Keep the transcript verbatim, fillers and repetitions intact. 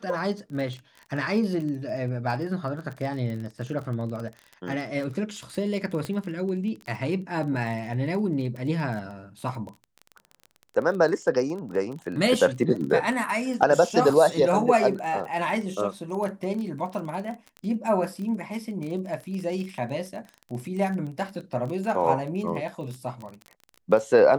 انا عايز ماشي. انا عايز ال... آه، بعد اذن حضرتك يعني نستشيرك في الموضوع ده. مم. انا آه، قلت لك الشخصيه اللي هي كانت وسيمه في الاول دي هيبقى ما... انا ناوي ان يبقى ليها صاحبه. تمام، ما لسه جايين جايين في ال- في ماشي، ترتيب ال... فانا عايز انا بس الشخص دلوقتي يا اللي هو فندم انا يبقى اه انا عايز اه الشخص اللي هو التاني البطل معاه ده يبقى وسيم، بحيث ان يبقى فيه زي خباثه وفي لعب من تحت الترابيزه اه على مين اه هياخد الصحبه دي. بس انا